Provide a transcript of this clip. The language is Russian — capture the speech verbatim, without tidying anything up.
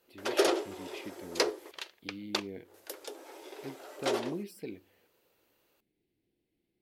эти вещи перечитываю. И эта мысль